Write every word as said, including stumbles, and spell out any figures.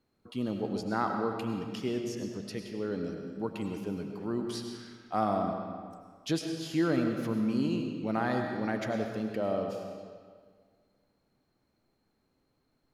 and what was not working, the kids in particular, and the working within the groups. Um, just hearing for me, when I when I try to think of